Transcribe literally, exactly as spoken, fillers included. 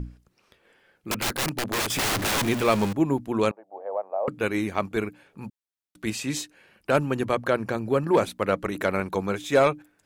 Ledakan populasi naga ini telah membunuh puluhan ribu hewan laut dari hampir empat spesies dan menyebabkan gangguan luas pada perikanan komersial